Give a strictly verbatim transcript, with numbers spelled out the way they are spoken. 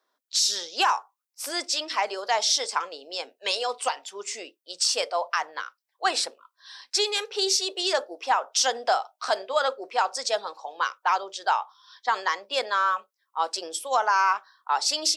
只要资金还留在市场里面，没有转出去，一切都安呐。为什么？今天 P C B 的股票真的很多的股票之前很红嘛，大家都知道，像南电啊、啊景硕啦、啊新兴